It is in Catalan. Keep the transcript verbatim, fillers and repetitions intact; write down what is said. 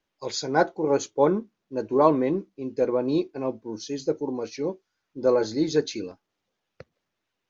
Al Senat correspon, naturalment, intervenir en el procés de formació de les lleis a Xile.